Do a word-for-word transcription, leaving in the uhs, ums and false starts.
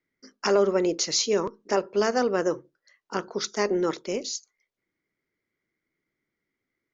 A la urbanització del Pla del Badó, al costat nord-est.